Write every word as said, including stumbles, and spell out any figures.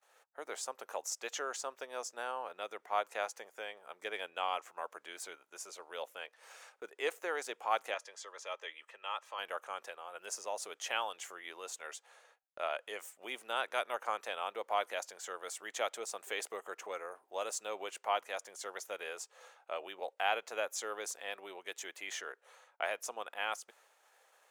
heard there's something called Stitcher or something else now, another podcasting thing. I'm getting a nod from our producer that this is a real thing. But if there is a podcasting service out there you cannot find our content on, and this is also a challenge for you listeners, uh, if we've not gotten our content onto a podcasting service, reach out to us on Facebook or Twitter. Let us know which podcasting service that is. Uh, we will add it to that service, and we will get you a t-shirt. I had someone ask me,